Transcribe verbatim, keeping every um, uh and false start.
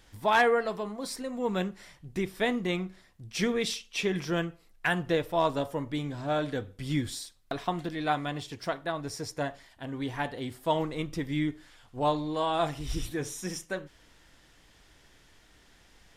viral of a Muslim woman defending Jewish children and their father from being hurled abuse. Alhamdulillah, I managed to track down the sister and we had a phone interview. Wallahi, the sister...